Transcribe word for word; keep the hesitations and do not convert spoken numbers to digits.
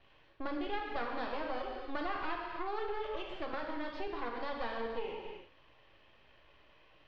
मंदिरात जाऊन आल्यावर मला आत खोलवर एक समाधानाची भावना जाणवते.